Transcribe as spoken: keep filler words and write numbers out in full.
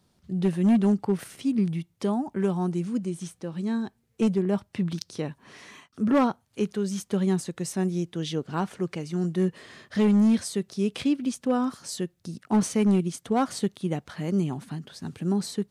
devenu donc au fil du temps le rendez-vous des historiens et de leur public. Blois est aux historiens ce que Saint-Dié est aux géographes, l'occasion de réunir ceux qui écrivent l'histoire, ceux qui enseignent l'histoire, ceux qui l'apprennent et enfin tout simplement ceux